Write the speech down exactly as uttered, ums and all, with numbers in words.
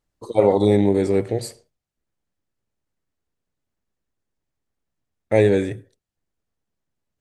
Avoir donné une mauvaise réponse. Allez, vas-y.